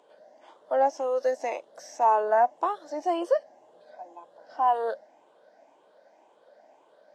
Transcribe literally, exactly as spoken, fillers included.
Hola, saludos desde Xalapa, ¿sí se dice? Jalapa. Jal...